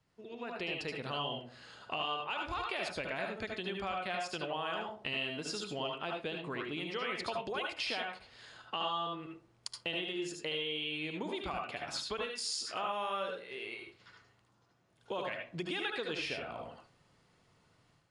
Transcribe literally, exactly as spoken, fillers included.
We'll let Dan take it home. Uh, I have a podcast pick. I haven't picked a new podcast in a while, and this is one I've been greatly enjoying. It's called Blank Check, um, and it is a movie podcast, but it's, uh, well, okay, the gimmick of the show